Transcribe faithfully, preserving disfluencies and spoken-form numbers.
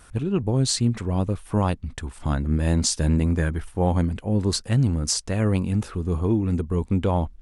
The little boy seemed rather frightened to find the man standing there before him and all those animals staring in through the hole in the broken door.